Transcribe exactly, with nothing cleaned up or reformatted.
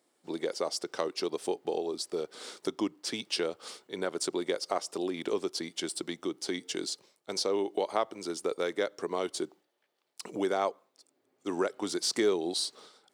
gets asked to coach other footballers. The the good teacher inevitably gets asked to lead other teachers to be good teachers. And so what happens is that they get promoted without the requisite skills